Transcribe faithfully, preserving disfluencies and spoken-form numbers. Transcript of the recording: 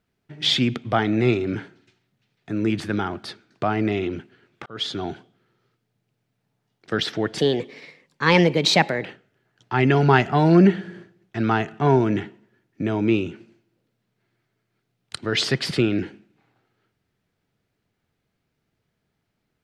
sheep by name and leads them out. By name, personal. Verse fourteen, I am the good shepherd. I know my own, and my own know me. Verse sixteen,